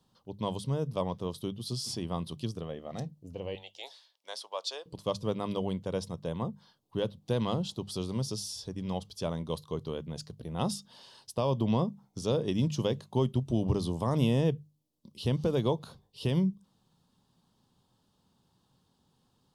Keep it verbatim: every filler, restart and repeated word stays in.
Отново сме двамата в студиото с Иван Цукив. Здравей, Иване. Здравей, Ники. Днес обаче подхващаме една много интересна тема, която тема ще обсъждаме с един много специален гост, който е днеска при нас. Става дума за един човек, който по образование е хем педагог, хем